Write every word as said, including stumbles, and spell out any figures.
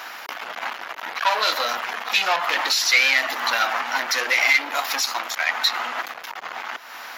However, he opted to stay at the club until the end of his contract.